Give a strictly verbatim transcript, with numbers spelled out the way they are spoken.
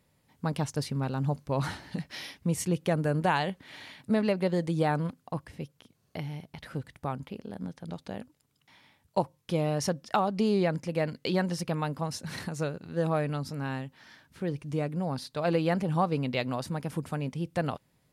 Man kastas ju mellan hopp och misslyckanden där. Men jag blev gravid igen och fick eh, ett sjukt barn till, en liten dotter. Och eh, så att, ja, det är ju egentligen, egentligen så kan man, konst, alltså vi har ju någon sån här freak-diagnos då, eller egentligen har vi ingen diagnos, man kan fortfarande inte hitta något.